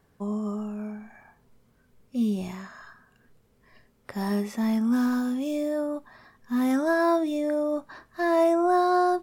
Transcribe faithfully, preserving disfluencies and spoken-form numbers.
Or, yeah, 'cause I love you, I love you, I love